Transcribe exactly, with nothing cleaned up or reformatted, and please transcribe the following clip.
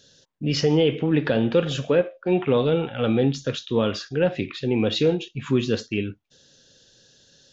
Dissenyar i publicar entorns web que incloguen elements textuals, gràfics, animacions i fulls d'estil.